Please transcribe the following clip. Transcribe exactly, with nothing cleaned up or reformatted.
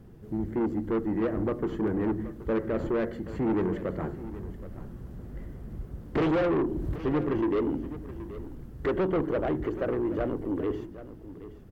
fins i tot diré amb apassionament perquè el seu èxit sigui ben esclatat. Creieu, senyor president, que tot el treball que està realitzant el Congrés